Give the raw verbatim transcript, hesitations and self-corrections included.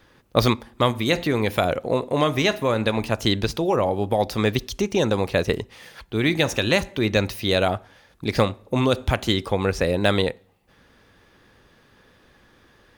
Alltså man vet ju ungefär, om, om man vet vad en demokrati består av och vad som är viktigt i en demokrati, då är det ju ganska lätt att identifiera, liksom, om något parti kommer och säger nej men